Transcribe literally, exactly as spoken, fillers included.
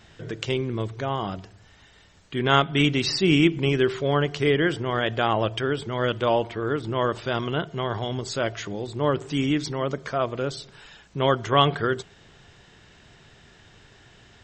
the kingdom of God. Do not be deceived, neither fornicators, nor idolaters, nor adulterers, nor effeminate, nor homosexuals, nor thieves, nor the covetous, nor drunkards,